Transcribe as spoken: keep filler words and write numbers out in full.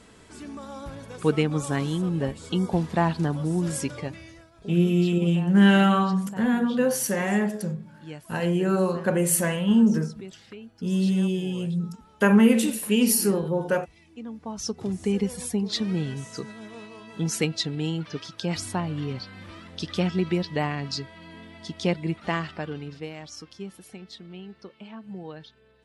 Podemos ainda encontrar na música. E não, ah, não deu certo. Aí eu acabei saindo e tá meio difícil voltar. E não posso conter esse sentimento. Um sentimento que quer sair, que quer liberdade, que quer gritar para o universo que esse sentimento é amor.